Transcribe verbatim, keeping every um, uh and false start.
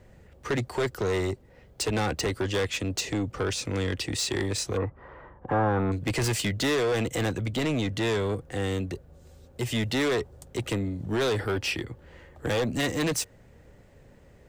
pretty quickly to not take rejection too personally or too seriously. Um, because if you do, and, and at the beginning you do, and if you do it, it can really hurt you, right? And, and it's